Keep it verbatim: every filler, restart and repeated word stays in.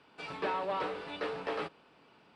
Dawa.